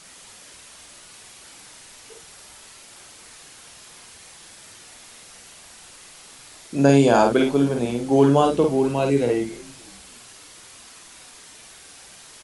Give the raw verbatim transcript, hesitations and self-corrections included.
नहीं यार, बिल्कुल भी नहीं, गोलमाल तो गोलमाल ही रहेगी।